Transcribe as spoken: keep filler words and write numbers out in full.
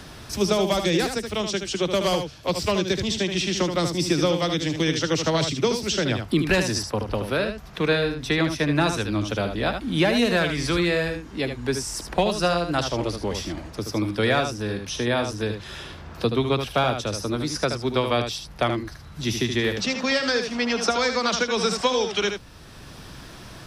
za uwagę. Jacek Frączek przygotował od strony technicznej dzisiejszą transmisję. Za uwagę dziękuję. Grzegorz Hałasik. Do usłyszenia. Imprezy sportowe, które dzieją się na zewnątrz radia. Ja je realizuję jakby spoza naszą rozgłośnią. To są dojazdy, przyjazdy. To długo trwa, trzeba stanowiska zbudować tam, gdzie się dzieje. Dziękujemy w imieniu całego naszego zespołu, który